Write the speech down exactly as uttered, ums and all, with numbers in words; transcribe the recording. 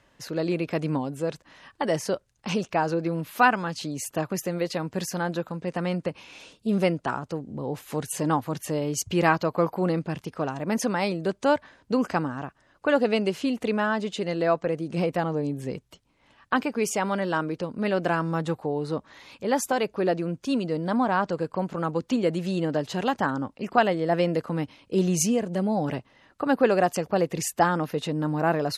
sulla lirica di Mozart. Adesso è il caso di un farmacista. Questo invece è un personaggio completamente inventato, o forse no, forse ispirato a qualcuno in particolare, ma insomma è il dottor Dulcamara, quello che vende filtri magici nelle opere di Gaetano Donizetti. Anche qui siamo nell'ambito melodramma giocoso e la storia è quella di un timido innamorato che compra una bottiglia di vino dal ciarlatano, il quale gliela vende come elisir d'amore, come quello grazie al quale Tristano fece innamorare la sua